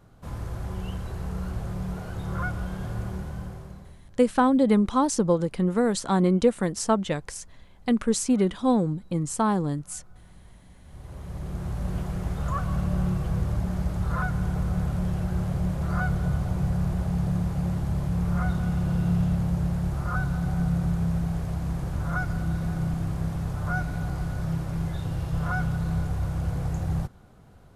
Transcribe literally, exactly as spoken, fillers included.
They found it impossible to converse on indifferent subjects and proceeded home in silence.